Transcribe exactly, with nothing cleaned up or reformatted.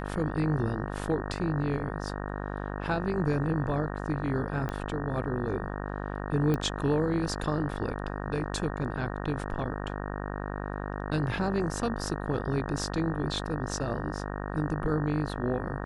from England fourteen years, having then embarked the year after Waterloo, in which glorious conflict they took an active part, and having subsequently distinguished themselves in the Burmese War.